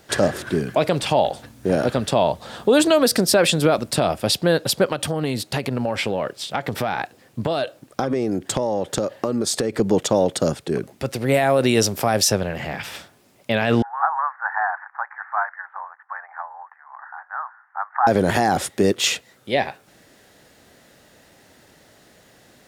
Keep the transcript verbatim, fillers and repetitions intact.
tough dude. Like I'm tall. Yeah. Like I'm tall. Well, there's no misconceptions about the tough. I spent I spent my twenties taking to martial arts. I can fight. But I mean, tall, tough, unmistakable tall, tough dude. But the reality is I'm five seven and a half. And I, I love the half. It's like you're five years old explaining how old you are. I know. I'm five and a half, bitch. Yeah.